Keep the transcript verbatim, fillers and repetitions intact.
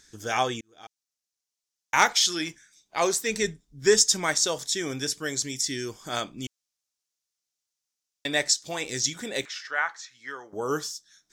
value. Actually, I was thinking this to myself too, and this brings me to um, my next point is you can extract your worth